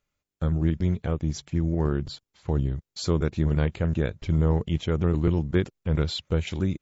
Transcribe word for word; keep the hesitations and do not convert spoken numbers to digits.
I'm reading out these few words for you, so that you and I can get to know each other a little bit, and especially,